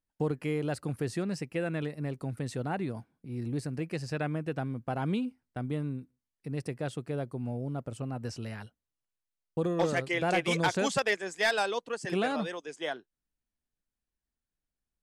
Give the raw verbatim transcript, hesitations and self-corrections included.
porque las confesiones se quedan en el, en el confesionario. Y Luis Enrique, sinceramente, tam, para mí, también en este caso queda como una persona desleal. Por o sea, que el que conocer, acusa de desleal al otro es el claro, verdadero desleal.